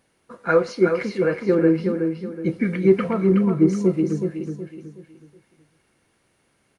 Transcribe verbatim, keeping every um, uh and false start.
A aussi écrit sur la théologie et publié trois volumes d'essais philosophiques.